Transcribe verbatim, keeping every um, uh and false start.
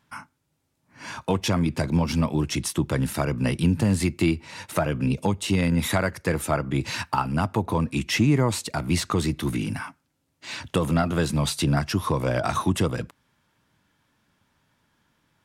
Očami tak možno určiť stupeň farebnej intenzity, farebný odtieň, charakter farby a napokon i čírosť a viskozitu vína. To v nadväznosti na čuchové a chuťové